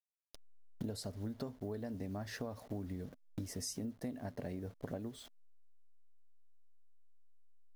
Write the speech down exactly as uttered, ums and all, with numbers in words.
Los adultos vuelan de mayo a julio y se sienten atraídos por la luz.